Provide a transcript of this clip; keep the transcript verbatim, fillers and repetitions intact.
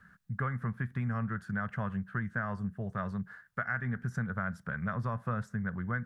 going from fifteen hundred to now charging three thousand, four thousand, but adding a percent of ad spend. That was our first thing that we went